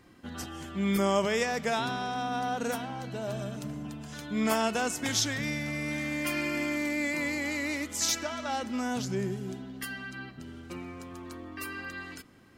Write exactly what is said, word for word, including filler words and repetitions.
Новая города, надо спешить, чтобы однажды